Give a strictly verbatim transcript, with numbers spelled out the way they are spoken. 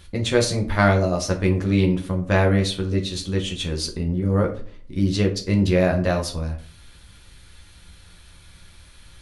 Interesting parallels have been gleaned from various religious literatures in Europe, Egypt, India, and elsewhere.